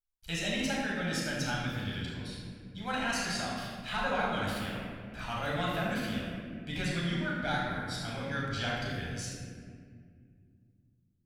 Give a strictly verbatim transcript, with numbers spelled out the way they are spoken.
Is anytime you're going to spend time with individuals, you want to ask yourself, how do I want to feel? How do I want them to feel? Because when you work backwards on what your objective is,